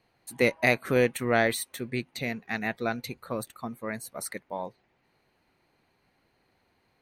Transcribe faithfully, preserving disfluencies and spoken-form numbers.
They acquired rights to Big Ten and Atlantic Coast Conference basketball.